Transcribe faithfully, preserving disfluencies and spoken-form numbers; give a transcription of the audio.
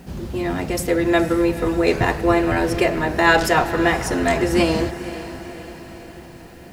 You know, I guess they remember me from way back when, when I was getting my babs out for Maxim magazine.